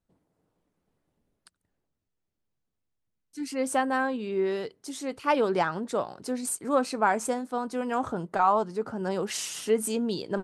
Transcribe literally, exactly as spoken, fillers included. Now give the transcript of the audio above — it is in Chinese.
就是相当于，就是它有两种，就是如果是玩先锋，就是那种很高的，就可能有十几米那